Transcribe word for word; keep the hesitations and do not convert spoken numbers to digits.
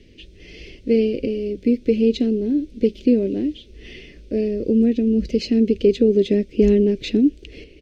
Ve e, büyük bir heyecanla bekliyorlar. E, umarım muhteşem bir gece olacak yarın akşam.